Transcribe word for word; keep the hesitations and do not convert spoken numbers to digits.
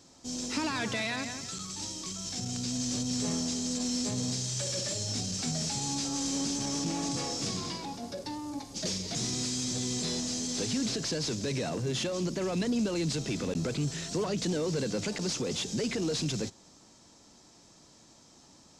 Hello, dear. The huge success of Big L has shown that there are many millions of people in Britain who like to know that at the flick of a switch they can listen to the